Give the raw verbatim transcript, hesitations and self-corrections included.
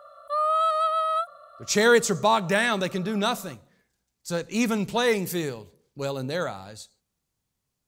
The chariots are bogged down. They can do nothing. It's an even playing field. Well, in their eyes.